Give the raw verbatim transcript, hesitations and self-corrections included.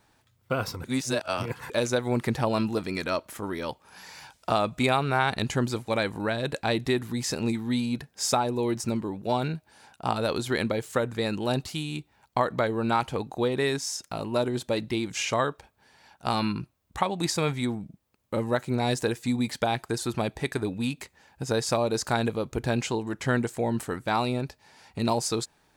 Fascinating. At least, uh, yeah. As everyone can tell, I'm living it up for real. Uh, beyond that, in terms of what I've read, I did recently read Psylords number one. Uh, that was written by Fred Van Lente, art by Renato Guedes, uh, letters by Dave Sharp. Um, probably some of you recognized that a few weeks back this was my pick of the week, as I saw it as kind of a potential return to form for Valiant, and also